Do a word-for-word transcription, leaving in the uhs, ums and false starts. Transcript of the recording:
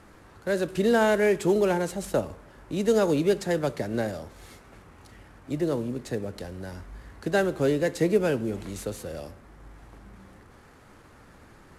그래서 빌라를 좋은 걸 하나 샀어. 이 등하고 이백 차이밖에 안 나요. 이 등하고 이백 차이밖에 안 나. 그 다음에 거기가 재개발 구역이 있었어요.